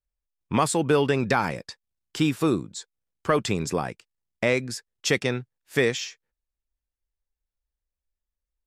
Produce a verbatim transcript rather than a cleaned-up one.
Muscle-building diet. Key foods. Proteins like eggs, chicken, fish,